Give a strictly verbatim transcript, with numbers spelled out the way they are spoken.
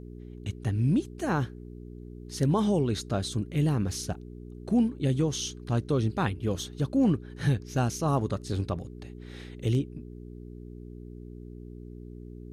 että mitä se mahdollistaisi sun elämässä, kun ja jos, tai toisinpäin, jos ja kun sä saavutat sen sun tavoitteen. Eli